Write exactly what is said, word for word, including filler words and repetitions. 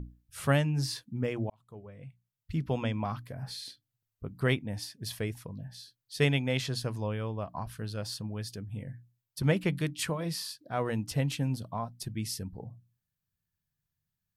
Friends may walk away. People may mock us, but greatness is faithfulness. Saint Ignatius of Loyola offers us some wisdom here. To make a good choice, our intentions ought to be simple.